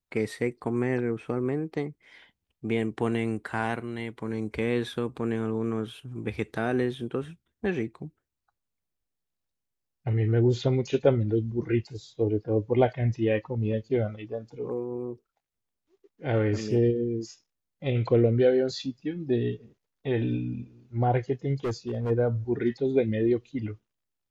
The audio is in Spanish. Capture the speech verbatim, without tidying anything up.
que sé comer usualmente, bien ponen carne, ponen queso, ponen algunos vegetales, entonces es rico. A mí me gustan mucho también los burritos, sobre todo por la cantidad de comida que van ahí dentro. O A también. veces en Colombia había un sitio donde el marketing que hacían era burritos de medio kilo.